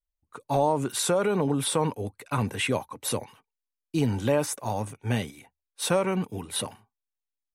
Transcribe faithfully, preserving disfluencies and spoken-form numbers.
Av Sören Olsson och Anders Jakobsson. Inläst av mig, Sören Olsson.